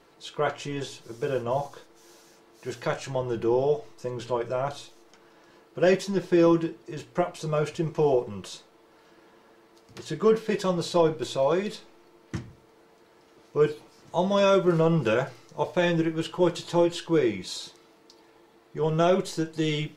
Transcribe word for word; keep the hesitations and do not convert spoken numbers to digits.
scratches, a bit of knock, just catch them on the door, things like that. But out in the field is perhaps the most important. It's a good fit on the side by side, but on my over and under I found that it was quite a tight squeeze. You'll note that the